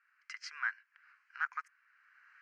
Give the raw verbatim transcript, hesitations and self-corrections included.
Chichiman na ot